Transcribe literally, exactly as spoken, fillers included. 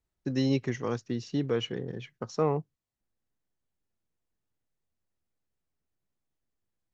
C D I que je veux rester ici, bah, je vais, je vais faire ça, hein.